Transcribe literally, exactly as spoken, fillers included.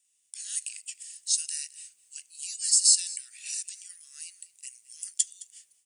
package so that what you as a sender have in your mind and want to